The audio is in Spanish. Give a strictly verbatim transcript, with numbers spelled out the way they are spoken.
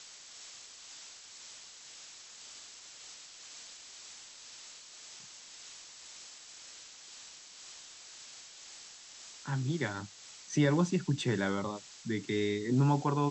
Ah, mira. Sí, algo así escuché, la verdad. De que no me acuerdo